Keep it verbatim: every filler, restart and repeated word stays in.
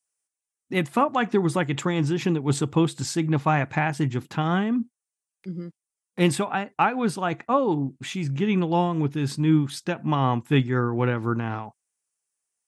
it felt like there was like a transition that was supposed to signify a passage of time. Mm-hmm. And so I, I was like, oh, she's getting along with this new stepmom figure or whatever now.